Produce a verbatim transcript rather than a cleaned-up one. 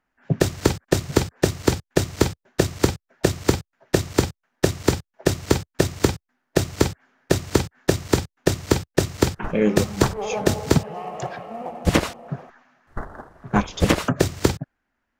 öyle. Kaçtı.